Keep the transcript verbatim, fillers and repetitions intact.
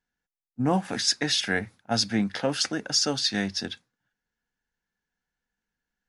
Norfolk's history has been closely associated.